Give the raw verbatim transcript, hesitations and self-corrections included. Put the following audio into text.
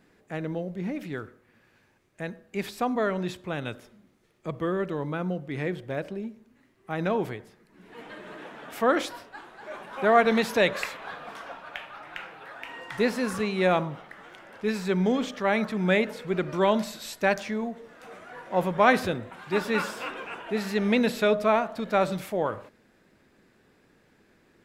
animal behavior. And if somewhere on this planet a bird or a mammal behaves badly, I know of it. First, there are the mistakes. This is the um, this is a moose trying to mate with a bronze statue of a bison. This is this is in Minnesota, two thousand four.